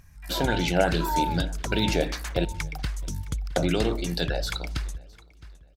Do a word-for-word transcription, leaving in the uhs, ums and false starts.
La versione originale del film, Bridget e di loro in tedesco.